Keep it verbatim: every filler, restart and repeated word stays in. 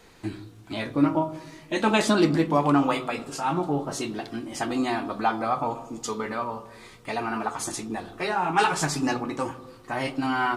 Aircon ako. Ito guys, no, libre po ako ng wifi ito sa amo ko kasi sabi niya, bablog daw ako, YouTuber daw ako. Kailangan na malakas na signal. Kaya malakas na signal ko dito. Kahit na